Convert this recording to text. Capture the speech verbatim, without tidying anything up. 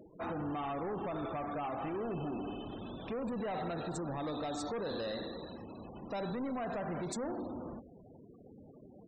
মারুফান ফাকাতিউহু, কেউ যদি আপনার কিছু ভালো কাজ করে দেয় তার বিনিময়ে তাকে কিছু